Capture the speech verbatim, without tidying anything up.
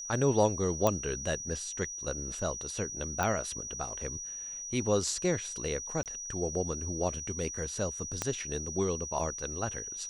I no longer wondered that Miss Strickland felt a certain embarrassment about him. He was scarcely a credit to a woman who wanted to make herself a position in the world of art and letters.